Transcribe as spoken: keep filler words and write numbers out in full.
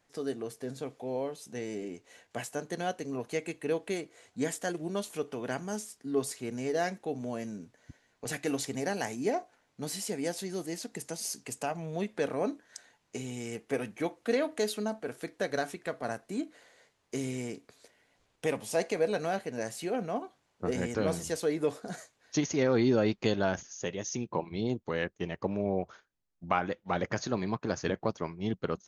esto de los Tensor Cores, de bastante nueva tecnología que creo que ya hasta algunos fotogramas los generan como en, o sea, que los genera la I A. No sé si habías oído de eso, que estás, que está muy perrón, eh, pero yo creo que es una perfecta gráfica para ti. eh, pero pues hay que ver la nueva generación, ¿no? Eh, no sé Correcto. si has oído. Sí, sí, he oído ahí que la serie cinco mil pues tiene como, vale, vale casi lo mismo que la serie cuatro mil, pero